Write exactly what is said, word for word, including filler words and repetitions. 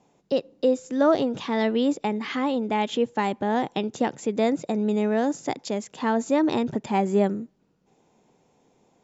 It is low in calories and high in dietary fibre antioxidants and minerals such as calcium and potassium